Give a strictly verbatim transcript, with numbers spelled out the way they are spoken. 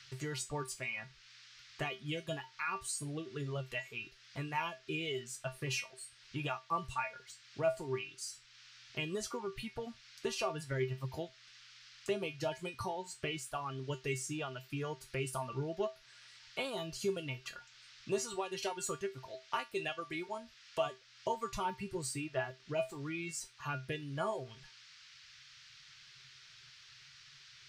if you're a sports fan, that you're going to absolutely live to hate, and that is officials. You got umpires, referees, and this group of people, this job is very difficult. They make judgment calls based on what they see on the field, based on the rulebook, and human nature. And this is why this job is so difficult. I can never be one, but over time people see that referees have been known